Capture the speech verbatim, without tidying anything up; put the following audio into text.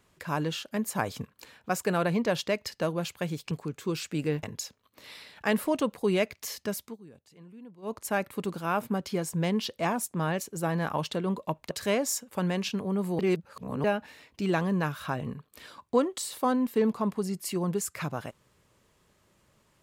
Musikalisch ein Zeichen. Was genau dahinter steckt, darüber spreche ich im Kulturspiegel. Ein Fotoprojekt, das berührt. In Lüneburg zeigt Fotograf Matthias Mensch erstmals seine Ausstellung Obdachräs von Menschen ohne Wohnung, die lange nachhallen. Und von Filmkomposition bis Kabarett.